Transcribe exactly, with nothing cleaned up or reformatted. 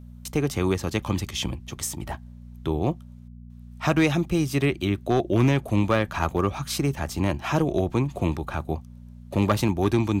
해시태그 제우의 서재 검색해주시면 좋겠습니다. 또 하루에 한 페이지를 읽고 오늘 공부할 각오를 확실히 다지는 하루 오 분 공부 각오. 공부하시는 모든 분들